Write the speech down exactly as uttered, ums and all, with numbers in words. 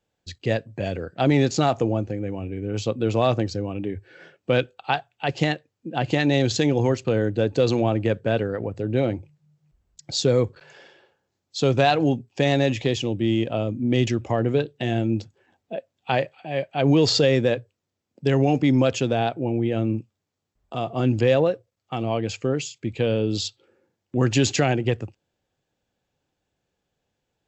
get better. I mean, it's not the one thing they want to do. There's there's a lot of things they want to do, but I, I can't I can't name a single horse player that doesn't want to get better at what they're doing. So so that will fan education will be a major part of it, and I I, I will say that there won't be much of that when we un, uh, unveil it on August first, because we're just trying to get the